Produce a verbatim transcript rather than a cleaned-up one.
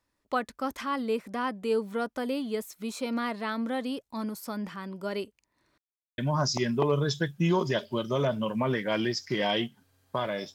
पटकथा लेख्दा देवव्रतले यस विषयमा राम्ररी अनुसन्धान गरे। Haciendo lo respectivo de acuerdo a las normas legales que hay para esto.